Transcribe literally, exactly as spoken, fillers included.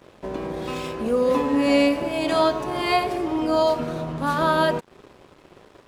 Yo no tengo patria.